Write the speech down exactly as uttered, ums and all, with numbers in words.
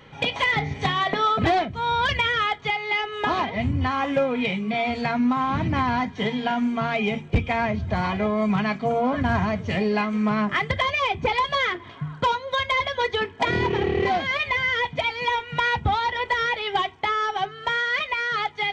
ఎన్నాళ్ళు ఎన్నేళ్ళమ్మ నా చెల్లమ్మ ఎట్టి కష్టాలు మనకు నా చెల్లమ్మ అందుకనే చెల్లమ్మ పొంగు నడుము చుట్టావమ్మ నా చెల్లమ్మ పోరుదారి వట్టావమ్మ